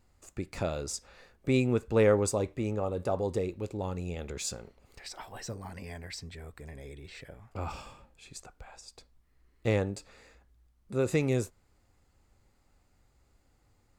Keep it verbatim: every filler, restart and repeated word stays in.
because being with Blair was like being on a double date with Lonnie Anderson. There's always a Lonnie Anderson joke in an eighties show. Oh, she's the best. And the thing is,